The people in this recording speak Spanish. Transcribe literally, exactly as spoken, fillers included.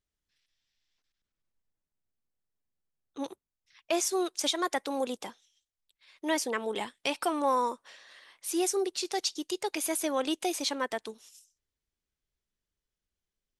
Mm, Es un, se llama tatumulita. No es una mula. Es como, sí, es un bichito chiquitito que se hace bolita y se llama tatú.